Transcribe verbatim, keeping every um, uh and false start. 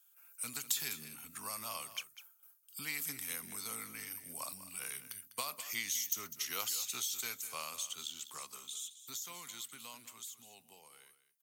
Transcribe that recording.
and the tin had run out, leaving him with only one leg. But he stood just as steadfast as his brothers. The soldiers belonged to a small boy.